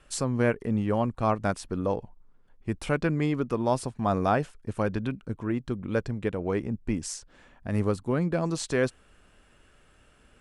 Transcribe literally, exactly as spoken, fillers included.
somewhere in yon car that's below. He threatened me with the loss of my life if I didn't agree to let him get away in peace. And he was going down the stairs